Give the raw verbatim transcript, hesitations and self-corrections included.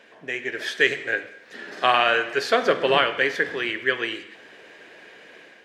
negative statement. Uh, the sons of Belial basically really